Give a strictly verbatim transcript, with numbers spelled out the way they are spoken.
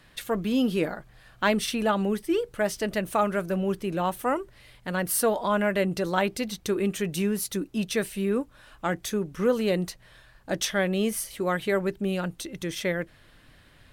for being here. I'm Sheila Murthy, President and founder of the Murthy Law Firm, and I'm so honored and delighted to introduce to each of you our two brilliant attorneys who are here with me on t- to share.